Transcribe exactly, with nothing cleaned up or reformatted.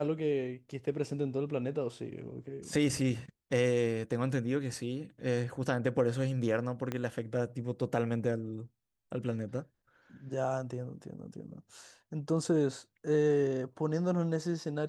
algo que, que esté presente en todo el planeta, o sí, o que- Sí, sí, eh, tengo entendido que sí. Eh, justamente por eso es invierno, porque le afecta tipo totalmente al, al planeta. Ya entiendo, entiendo, entiendo. Entonces, eh, poniéndonos en ese escenario,